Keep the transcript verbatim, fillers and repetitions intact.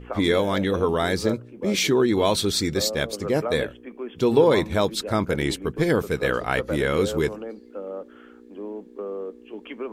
P O on your horizon? Be sure you also see the steps to get there. Deloitte helps companies prepare for their I P Os with